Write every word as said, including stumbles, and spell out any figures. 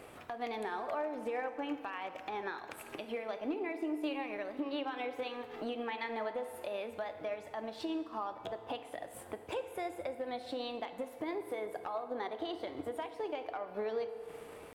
of an ml or zero point five milliliters. If you're like a new nursing student or you're thinking about nursing, you might not know what this is, but there's a machine called the Pyxis. The Pyxis is the machine that dispenses all of the medications. It's actually like a really